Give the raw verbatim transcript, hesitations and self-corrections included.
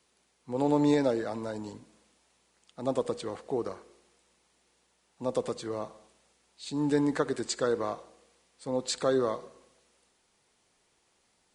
物の見えない案内人、あなたたちは不幸だ。あなたたちは神殿にかけて誓えば、その誓いは